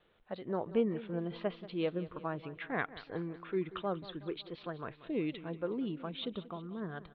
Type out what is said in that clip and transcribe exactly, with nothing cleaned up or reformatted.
Had it not been for the necessity of improvising traps, and crude clubs with which to slay my food, I believe I should have gone mad.